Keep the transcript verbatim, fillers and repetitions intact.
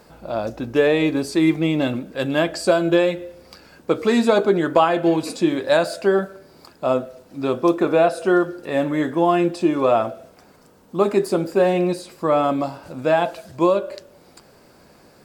uh, today, this evening, and, and next Sunday. But please open your Bibles to Esther, uh, the book of Esther, and we are going to uh, look at some things from that book.